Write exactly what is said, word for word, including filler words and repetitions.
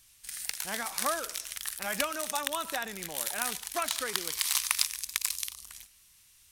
And I got hurt. And I don't know if I want that anymore. And I was frustrated with